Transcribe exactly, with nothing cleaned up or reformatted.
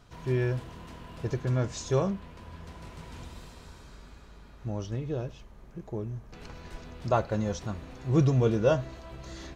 И, я так понимаю, все. Можно играть. Прикольно. Да, конечно. Вы думали, да?